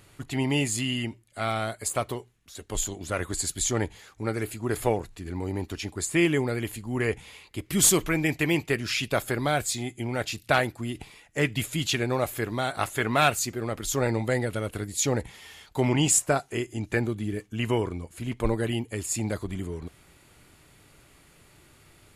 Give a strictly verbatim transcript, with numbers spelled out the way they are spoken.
ultimi mesi uh, è stato, se posso usare questa espressione, una delle figure forti del Movimento cinque Stelle, una delle figure che più sorprendentemente è riuscita a affermarsi in una città in cui è difficile non afferma- affermarsi per una persona che non venga dalla tradizione comunista, e intendo dire Livorno. Filippo Nogarin è il sindaco di Livorno.